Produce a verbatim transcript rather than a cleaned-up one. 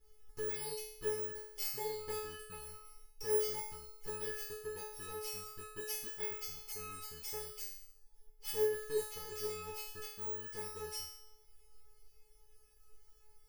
Large, blond, small bodied man does nothing for most of the recreations with which the habitants amuse themselves, so the theatre is almost his only diversion.